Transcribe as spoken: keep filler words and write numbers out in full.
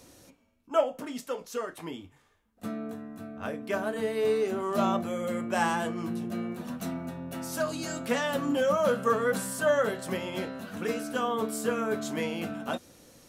No, please don't search me. I got a rubber band, so you can never search me. Please don't search me. I